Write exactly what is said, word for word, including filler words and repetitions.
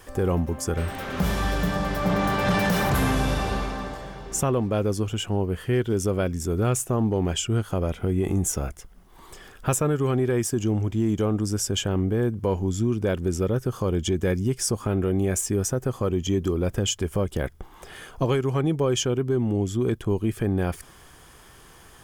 احترام بگذارم. سلام، بعد از ظهر شما بخیر. رضا ولیزاده هستم با مشروع خبرهای این ساعت. حسن روحانی رئیس جمهوری ایران روز سه‌شنبه با حضور در وزارت خارجه در یک سخنرانی از سیاست خارجی دولتش دفاع کرد. آقای روحانی با اشاره به موضوع توقیف نفت